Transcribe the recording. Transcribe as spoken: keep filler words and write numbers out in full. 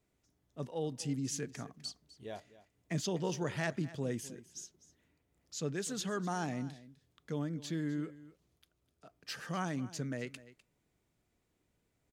of old T V sitcoms. Yeah. And so those were happy places. So this is her mind going to, uh, trying to make